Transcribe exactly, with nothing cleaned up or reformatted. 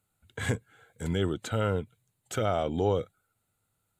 and they returned to our Lord